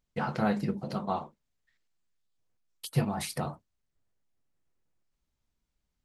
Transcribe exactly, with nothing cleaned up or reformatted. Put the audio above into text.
で働いている方が来てました。